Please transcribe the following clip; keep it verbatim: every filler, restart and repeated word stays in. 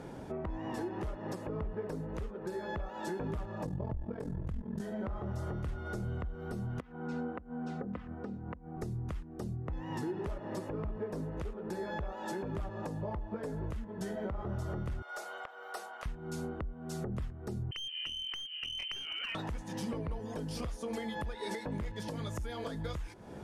You don't know who to trust. So many player hating niggas trying to sound like us.